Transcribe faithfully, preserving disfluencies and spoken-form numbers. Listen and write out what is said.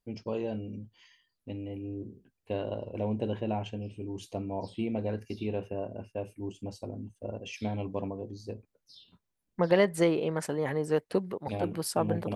من شوية إن إن ال... ك... لو أنت داخلها عشان الفلوس، طب ما هو في مجالات كتيرة فيها فيها فلوس مثلا، فاشمعنى البرمجة بالذات؟ مجالات زي ايه مثلا؟ يعني زي الطب، ما الطب يعني صعب انت ممكن